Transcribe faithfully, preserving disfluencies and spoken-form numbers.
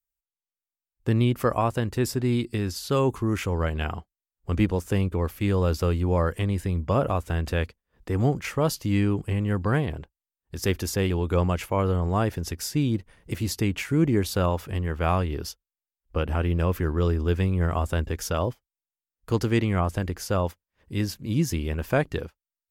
The need for authenticity is so crucial right now. When people think or feel as though you are anything but authentic, they won't trust you and your brand. It's safe to say you will go much farther in life and succeed if you stay true to yourself and your values. But how do you know if you're really living your authentic self? Cultivating your authentic self is easy and effective.